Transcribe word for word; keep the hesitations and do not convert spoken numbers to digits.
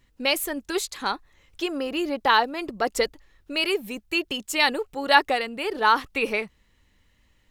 ਮੈਂ ਸੰਤੁਸ਼ਟ ਹਾਂ ਕੀ ਮੇਰੀ ਰਿਟਾਇਰਮੈਂਟ ਬੱਚਤ ਮੇਰੇ ਵਿੱਤੀ ਟੀਚਿਆਂ ਨੂੰ ਪੂਰਾ ਕਰਨ ਦੇ ਰਾਹ 'ਤੇ ਹੈ।